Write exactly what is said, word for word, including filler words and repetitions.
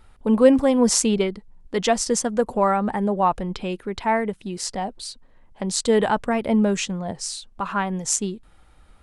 When Gwynplaine was seated, the justice of the quorum and the wapentake retired a few steps, and stood upright and motionless behind the seat.